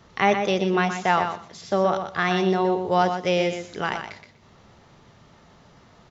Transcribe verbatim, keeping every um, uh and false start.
I did myself, so I know what it's like.